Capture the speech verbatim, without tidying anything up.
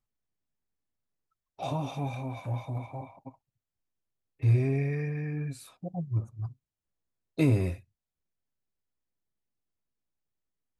はあ、はあ、はあ、はあ、はあ。はあ、ええ、そうなんですね。ええ、